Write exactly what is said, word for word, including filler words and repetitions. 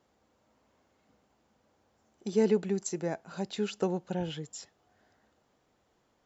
я люблю тебя хочу чтобы прожить